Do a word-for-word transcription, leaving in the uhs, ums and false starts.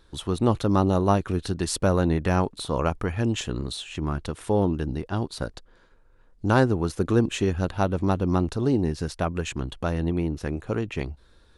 was not a manner likely to dispel any doubts or apprehensions she might have formed in the outset. Neither was the glimpse she had had of Madame Mantalini's establishment by any means encouraging.